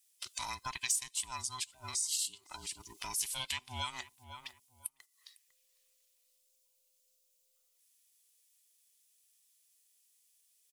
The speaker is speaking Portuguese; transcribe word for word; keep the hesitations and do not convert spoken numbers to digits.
Tá, para ver sete horas, eu acho que eu vou assistir a última temporada. Você falou que é boa, né?